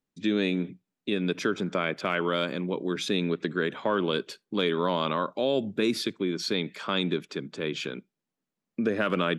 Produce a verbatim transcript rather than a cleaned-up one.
doing in the Church in Thyatira and what we're seeing with the great harlot later on are all basically the same kind of temptation. They have an